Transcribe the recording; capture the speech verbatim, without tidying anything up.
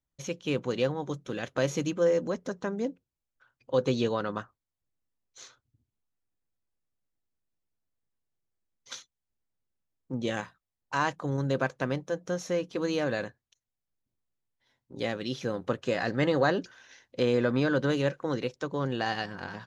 Si es que podría como postular para ese tipo de puestos también, o te llegó nomás. Ya. Ah, es como un departamento entonces que podía hablar. Ya, brígido, porque al menos igual eh, lo mío lo tuve que ver como directo con la,